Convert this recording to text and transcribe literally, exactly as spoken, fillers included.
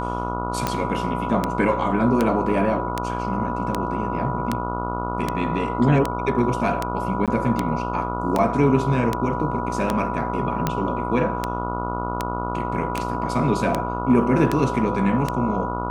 O sea, si lo personificamos. Pero hablando de la botella de agua, o sea, es una maldita botella de agua, tío. De, de, de un euro que te puede costar, o cincuenta céntimos, a cuatro euros en el aeropuerto porque sea la marca Evans o lo que fuera. ¿Qué, pero qué está pasando? O sea, y lo peor de todo es que lo tenemos como